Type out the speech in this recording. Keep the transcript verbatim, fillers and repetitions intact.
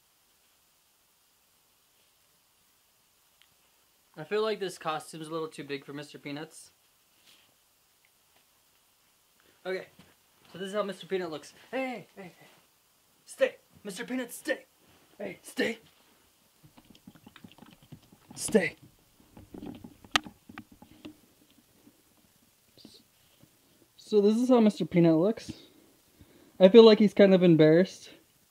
I feel like this costume's a little too big for Mister Peanuts. Okay, so this is how Mister Peanut looks. Hey, hey, hey. Stay. Mister Peanut, stay. Hey, stay. Stay. So this is how Mister Peanut looks. I feel like he's kind of embarrassed